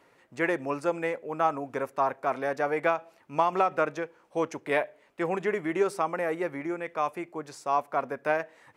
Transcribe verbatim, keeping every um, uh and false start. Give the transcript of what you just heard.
ਜਿਹੜੇ ਮੁਲਜ਼ਮ ਨੇ ਉਹਨਾਂ ਨੂੰ गिरफ्तार कर लिया जाएगा। मामला दर्ज हो चुका है। तो हुण जिहड़ी वीडियो सामने आई है, वीडियो ने काफ़ी कुछ साफ कर दिता है।